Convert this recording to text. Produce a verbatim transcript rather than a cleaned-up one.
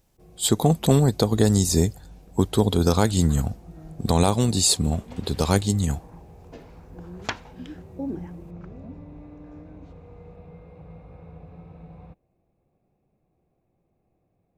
Ce canton est organisé autour de Draguignan dans l'arrondissement de Draguignan.